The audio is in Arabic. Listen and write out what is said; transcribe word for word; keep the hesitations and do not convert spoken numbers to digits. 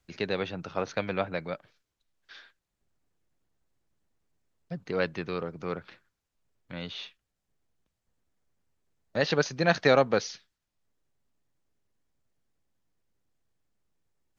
كده يا باشا، انت خلاص كمل لوحدك بقى. ودي ودي دورك دورك. ماشي. ماشي بس ادينا اختيارات بس.